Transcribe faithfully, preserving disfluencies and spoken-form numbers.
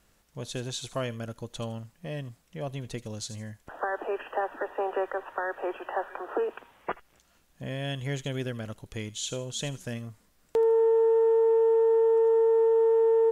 What's it? This is probably a medical tone, and you don't even take a listen here. Fire page test for Saint Jacobs. Fire page test complete. And here's going to be their medical page. So same thing.